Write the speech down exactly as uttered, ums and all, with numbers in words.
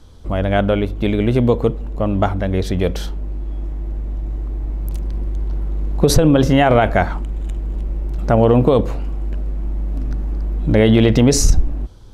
mooy da ngaa dolli ci julli lu ci bokkut kon baax da ngay sujjóot ku sëlmal ci ñaar rakka tam waroon ko ëpp da ngay julli timis